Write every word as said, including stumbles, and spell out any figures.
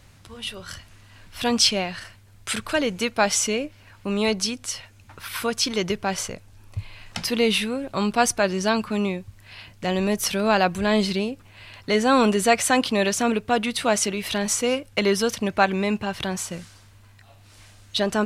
Bonjour. Frontières. Pourquoi les dépasser, ou mieux dit, faut-il les dépasser? Tous les jours, on passe par des inconnus. Dans le métro, à la boulangerie, les uns ont des accents qui ne ressemblent pas du tout à celui français et les autres ne parlent même pas français. J'entends